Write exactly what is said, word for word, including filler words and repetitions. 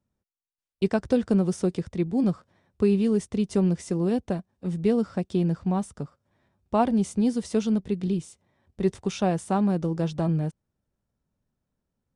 И как только на высоких трибунах появилось три темных силуэта в белых хоккейных масках, парни снизу все же напряглись, предвкушая самое долгожданное